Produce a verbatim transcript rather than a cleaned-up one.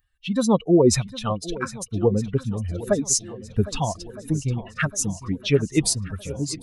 She does not always have the chance to act the woman written on her face, the tart, thinking, handsome creature that Ibsen prefers.